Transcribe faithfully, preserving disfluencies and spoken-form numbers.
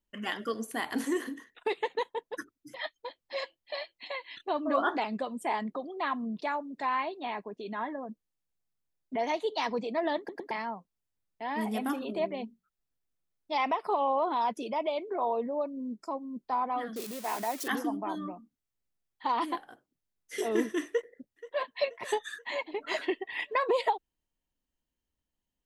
Đảng Cộng sản. Không đúng, Ủa? Đảng Cộng sản cũng nằm trong cái nhà của chị nói luôn. Để thấy cái nhà của chị nó lớn cỡ nào. Đó, Là nhà em Bác suy nghĩ tiếp Hồ. đi. Nhà Bác Hồ hả? Chị đã đến rồi luôn, không to đâu, À, chị đi vào đó chị à đi vòng không vòng rồi. to. Hả? Dạ. Ừ. Nó biết không?